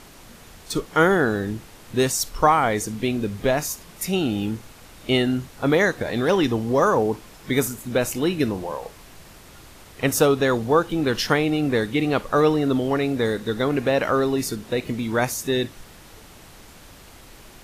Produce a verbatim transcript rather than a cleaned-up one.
to earn this prize of being the best team in America and really the world, because it's the best league in the world. And so they're working, they're training, they're getting up early in the morning, they're they're going to bed early so that they can be rested.